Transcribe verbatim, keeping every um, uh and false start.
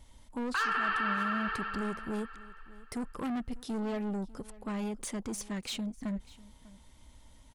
All she had remaining to plead with took on a peculiar look of quiet satisfaction and